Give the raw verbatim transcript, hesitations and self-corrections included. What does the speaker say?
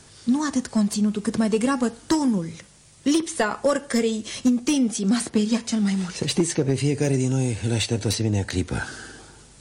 Nu atât conținutul, cât mai degrabă tonul. Lipsa oricărei intenții m-a speriat cel mai mult. Să știți că pe fiecare din noi îl aștept o asemenea clipă.